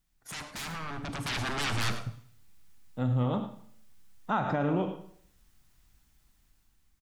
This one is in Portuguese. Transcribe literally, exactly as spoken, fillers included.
Focar no que eu tô fazendo no exato. Aham. Ah, cara, eu não.